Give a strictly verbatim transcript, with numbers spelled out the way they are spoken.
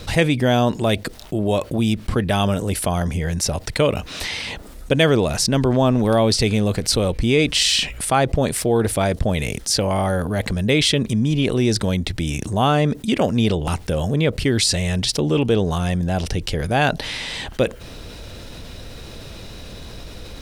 heavy ground like what we predominantly farm here in South Dakota. But nevertheless, number one, we're always taking a look at soil pH, five point four to five point eight. So our recommendation immediately is going to be lime. You don't need a lot, though. When you have pure sand, just a little bit of lime, and that'll take care of that. But